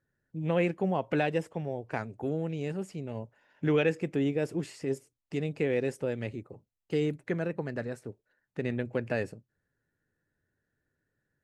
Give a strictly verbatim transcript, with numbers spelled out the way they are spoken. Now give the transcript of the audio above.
No ir como a playas como Cancún y eso, sino lugares que tú digas, uy, es, tienen que ver esto de México. ¿Qué, qué me recomendarías tú, teniendo en cuenta eso?